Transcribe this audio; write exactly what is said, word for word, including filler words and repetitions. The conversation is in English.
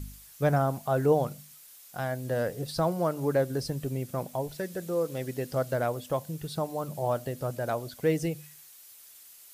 when I'm alone. And uh, if someone would have listened to me from outside the door, maybe they thought that I was talking to someone, or they thought that I was crazy.